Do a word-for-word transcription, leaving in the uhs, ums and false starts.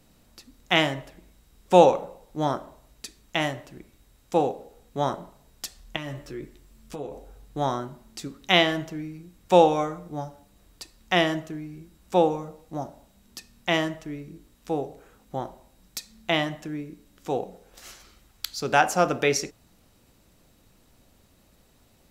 two, and three, four, one, two, and three, four, one, two, and three, four, one, two, and three, four, one, two, and three, four, one, two, and three, four, one, two, and three, four. So that's how the basic